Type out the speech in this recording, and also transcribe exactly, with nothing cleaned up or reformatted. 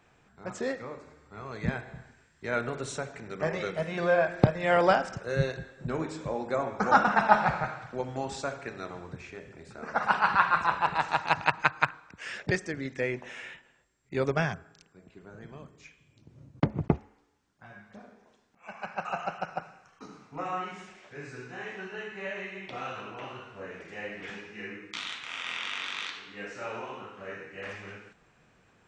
Oh, that's it. God. Oh, yeah. Yeah, another second. Another. Any any, uh, any air left? Uh, no, it's all gone. One, one more second and I want to shit myself. Mister Retain, you're the man. Thank you very much. Life is the name of the game. I don't want to play the game with you. Yes, I want to play the game with you.